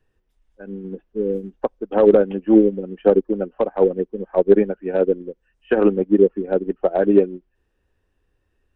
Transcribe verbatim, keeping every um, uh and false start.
أن نستقطب هؤلاء النجوم وأن يشاركون الفرحة وأن يكونوا حاضرين في هذا الشهر المجيد وفي هذه الفعالية